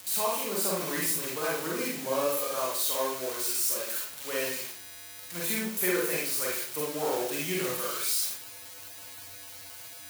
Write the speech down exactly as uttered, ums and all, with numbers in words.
talking with someone recently, what I really love about Star Wars is like when my two favorite things is like the world, the universe.